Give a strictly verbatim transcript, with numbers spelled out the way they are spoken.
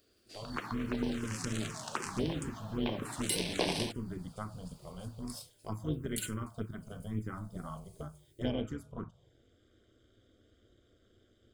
douăzeci și doi la sută din bugetul dedicat medicamentelor a fost direcționat către prevenția antiralică, iar acest proces